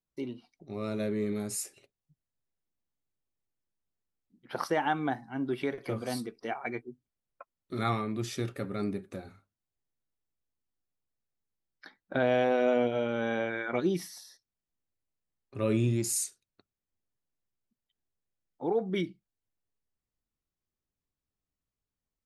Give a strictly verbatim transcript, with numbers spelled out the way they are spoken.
مثل. ولا بيمثل. شخصية عامة، عنده شركة براند شخص. بتاع حاجة كده. لا، ما عندوش شركة براند بتاعه. آه رئيس. رئيس. أوروبي.